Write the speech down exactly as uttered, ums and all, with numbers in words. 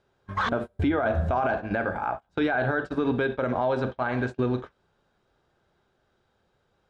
a fear I thought I'd never have. So yeah, it hurts a little bit, but I'm always applying this little